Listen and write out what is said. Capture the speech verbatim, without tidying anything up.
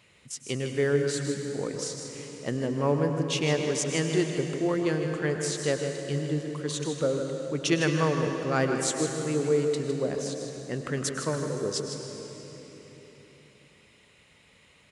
in a very sweet voice, and the moment the chant was ended, the poor young prince stepped into the crystal boat, which in a moment glided swiftly away to the west, and Prince Kona was